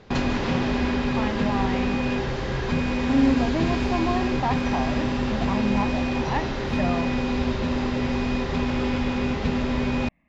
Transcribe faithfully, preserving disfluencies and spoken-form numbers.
timeline. When you're living with someone, that's hard. Because I'm not like that. So